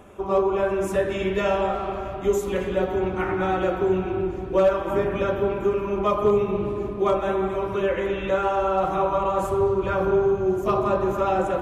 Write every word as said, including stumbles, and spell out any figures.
قولا سديدا يصلح لكم أعمالكم ويغفر لكم ذنوبكم ومن يطع الله ورسوله فقد فاز